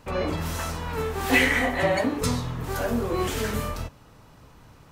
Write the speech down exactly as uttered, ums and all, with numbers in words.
And I'm going to